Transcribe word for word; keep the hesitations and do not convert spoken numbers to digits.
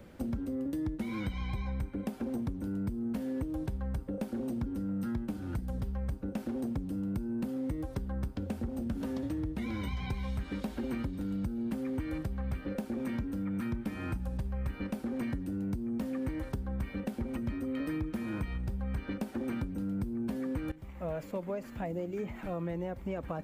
सो boys finally मैंने अपनी Apache